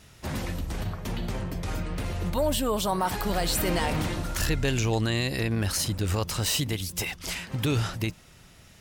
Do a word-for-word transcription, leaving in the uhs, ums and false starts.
Bonjour Jean-Marc Courage-Sénac. Très belle journée et merci de votre fidélité. Deux des